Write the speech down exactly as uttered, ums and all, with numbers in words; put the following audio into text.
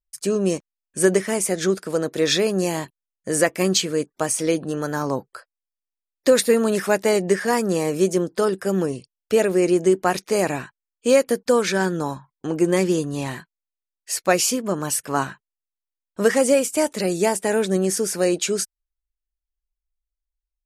костюме, задыхаясь от жуткого напряжения, заканчивает последний монолог. То, что ему не хватает дыхания, видим только мы, первые ряды портера, и это тоже оно, мгновение. Спасибо, Москва. Выходя из театра, я осторожно несу свои чувства